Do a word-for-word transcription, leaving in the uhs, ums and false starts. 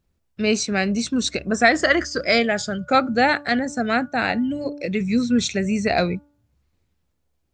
ماشي، ما عنديش مشكلة، بس عايز اسألك سؤال عشان كاك ده انا سمعت عنه ريفيوز مش لذيذة قوي.